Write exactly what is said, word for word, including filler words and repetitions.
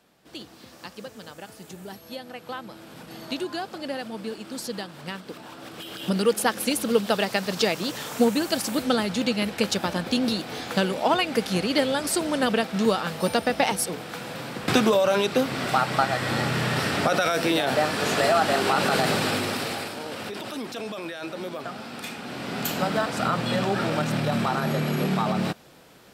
akibat menabrak sejumlah tiang reklame. Diduga pengendara mobil itu sedang ngantuk. Menurut saksi, sebelum tabrakan terjadi, mobil tersebut melaju dengan kecepatan tinggi, lalu oleng ke kiri dan langsung menabrak dua anggota P P S U. Itu dua orang itu? Patah kakinya. Patah kakinya? Ada yang kesleo, ada yang patah kakinya. Oh, itu kenceng bang diantemnya bang? Itu aja hampir rubuh mas, yang parah aja gitu kepalanya.